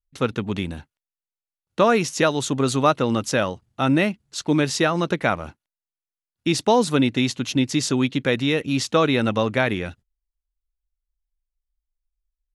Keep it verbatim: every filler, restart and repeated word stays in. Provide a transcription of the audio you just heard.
четвърта година. То е изцяло с образователна цел, а не с комерциална такава. Използваните източници са Уикипедия и История на България.